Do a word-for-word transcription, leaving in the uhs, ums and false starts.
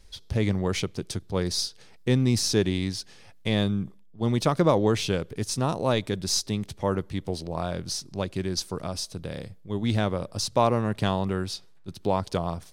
pagan worship that took place in these cities. And when we talk about worship, it's not like a distinct part of people's lives like it is for us today, where we have a, a spot on our calendars that's blocked off,